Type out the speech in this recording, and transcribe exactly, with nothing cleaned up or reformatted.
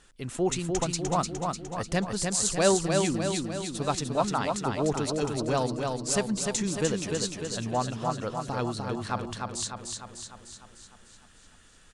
In fourteen twenty-one, a tempest swelled anew, so that in one night the waters overwhelmed seventy-two villages and one hundred thousand inhabitants.